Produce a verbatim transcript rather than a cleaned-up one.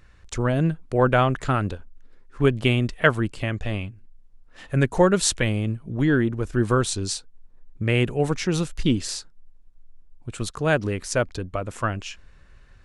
Turenne bore down Conde, who had gained every campaign, and the court of Spain, wearied with reverses, made overtures of peace, which was gladly accepted by the French.